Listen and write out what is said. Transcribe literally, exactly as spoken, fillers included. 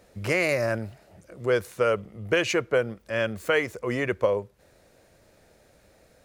Gan with uh, Bishop and, and Faith Oyedepo.